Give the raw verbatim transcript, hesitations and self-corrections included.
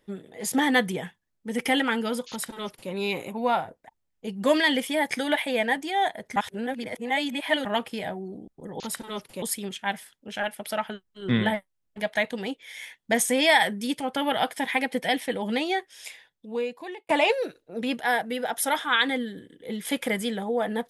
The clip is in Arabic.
اسمها نادية، بتتكلم عن جواز القاصرات. يعني هو الجملة اللي فيها تلولح يا نادية اطلع النبي الأثنائي دي حلو الراكي أو القاصرات كروسي، مش عارف مش عارفة بصراحة امم. اللهجة بتاعتهم ايه. بس هي دي تعتبر أكتر حاجة بتتقال في الأغنية. وكل الكلام بيبقى بيبقى بصراحة عن ال- الفكرة دي اللي هو انها